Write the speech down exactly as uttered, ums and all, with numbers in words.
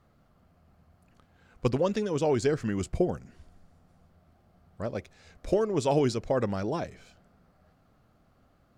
But the one thing that was always there for me was porn. Right? Like, porn was always a part of my life.